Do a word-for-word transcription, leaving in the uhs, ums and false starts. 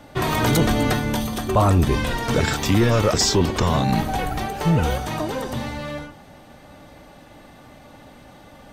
باندل اختيار السلطان.